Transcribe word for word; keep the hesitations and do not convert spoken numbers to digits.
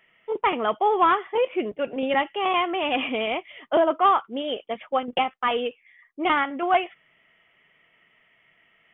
ต้องแต่งแล้วปะวะเฮ้ยถึงจุดนี้แล้วแกแหมเออแล้วก็นี่จะชวนแกไปงานด้วย